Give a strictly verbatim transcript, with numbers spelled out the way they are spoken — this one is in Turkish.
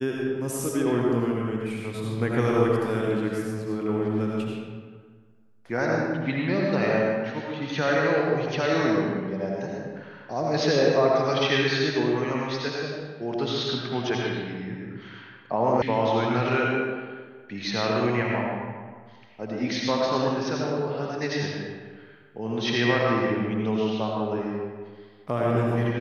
Nasıl bir oyunlar oynamayı düşünüyorsunuz? Ne kadar vakit ayarlayacaksınız böyle oyunlar için? Yani bilmiyorum da yani çok hikaye o hikaye oynuyorum genelde. Ama mesela arkadaş çevresiyle de oyun oynamak istesem orada sıkıntı olacak gibi geliyor. Ama bazı oyunları bilgisayarda oynayamam. Hadi Xbox alayım desem o hadi neyse. Onun şeyi var diye Windows'tan dolayı. Aynen.